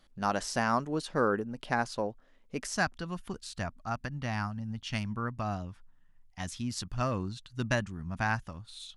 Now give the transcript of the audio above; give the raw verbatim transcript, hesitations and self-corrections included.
Not a sound was heard in the castle except of a footstep up and down in the chamber above, as he supposed the bedroom of Athos.